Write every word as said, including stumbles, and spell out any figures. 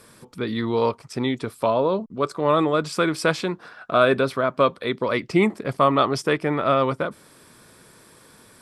that you will continue to follow what's going on in the legislative session. Uh, it does wrap up April eighteenth, if I'm not mistaken, uh, with that.